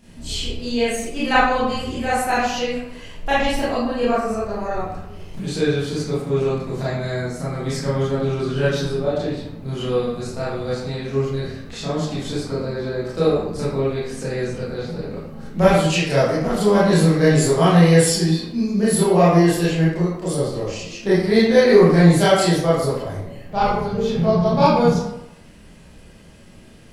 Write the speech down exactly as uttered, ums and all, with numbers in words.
jest i dla młodych, i dla starszych, także jestem ogólnie bardzo zadowolona. Myślę, że wszystko w porządku, fajne stanowiska, można dużo rzeczy zobaczyć, dużo wystawy właśnie różnych książki, wszystko, także kto cokolwiek chce, jest dla każdego. Bardzo ciekawie, bardzo ładnie zorganizowany jest, my z Oławy jesteśmy pozazdrościć. Tej klienteli organizacji jest bardzo fajnie. Bardzo mi się podoba, bo jest